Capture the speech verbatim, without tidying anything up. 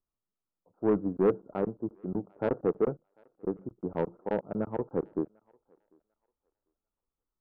Obwohl sie selbst eigentlich genug Zeit hätte, stellt sich die Hausfrau eine Haushaltshilfe.